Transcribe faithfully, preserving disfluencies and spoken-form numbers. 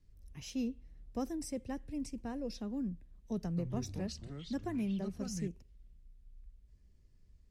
Així, poden ser plat principal o segon, o també postres, depenent del farcit.